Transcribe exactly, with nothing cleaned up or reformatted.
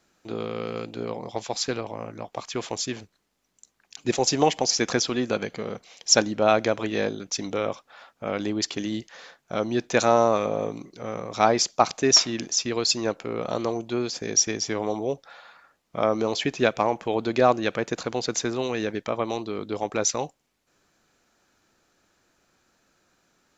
de, de renforcer leur, leur partie offensive. Défensivement, je pense que c'est très solide avec euh, Saliba, Gabriel, Timber, euh, Lewis Kelly. Euh, milieu de terrain, euh, euh, Rice, Partey, s'il s'il re-signe un peu un an ou deux, c'est c'est- c'est vraiment bon. Euh, mais ensuite, il y a par exemple pour Odegaard, il n'a pas été très bon cette saison et il n'y avait pas vraiment de, de remplaçant.